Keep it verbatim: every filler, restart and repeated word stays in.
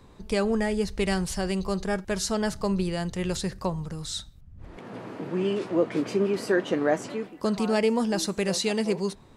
que aún hay esperanza de encontrar personas con vida entre los escombros. Continuaremos las operaciones de búsqueda